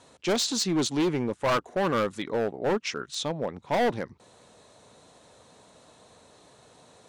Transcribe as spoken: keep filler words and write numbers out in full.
Just as he was leaving the far corner of the old orchard, someone called him.